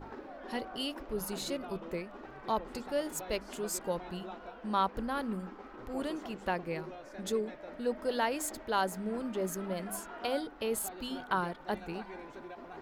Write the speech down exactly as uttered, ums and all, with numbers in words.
ਹਰੇਕ ਪੋਜੀਸ਼ਨ ਉੱਤੇ optical spectroscopy ਮਾਪਨਾਂ ਨੂੰ ਪੂਰਨ ਕੀਤਾ ਗਿਆ, ਜੋ ਲੋਕਲਾਈਜ਼ਡ plasmon resonance L S P R ਅਤੇ